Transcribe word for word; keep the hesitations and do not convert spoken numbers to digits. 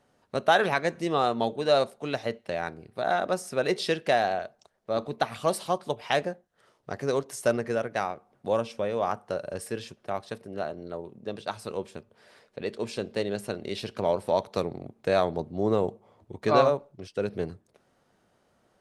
فانت عارف الحاجات دي م- موجودة في كل حتة يعني. فبس فلقيت شركة، فكنت خلاص هطلب حاجة. بعد كده قلت استنى كده ارجع ورا شوية، وقعدت اسيرش وبتاع، اكتشفت ان لا، ان لو ده مش احسن اوبشن. فلقيت اوبشن تاني مثلا ايه، شركة معروفة اكتر وبتاع ومضمونة و- وكده، اه. واشتريت منها.